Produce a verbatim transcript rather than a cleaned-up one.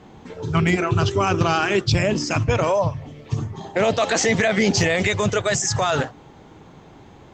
non era una squadra eccelsa, però... Però tocca sempre a vincere, anche contro queste squadre.